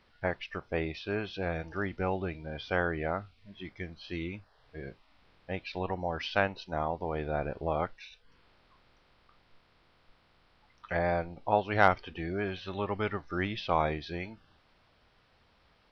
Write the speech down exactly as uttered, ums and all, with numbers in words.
extra faces and rebuilding this area. As you can see, it makes a little more sense now the way that it looks. And all we have to do is a little bit of resizing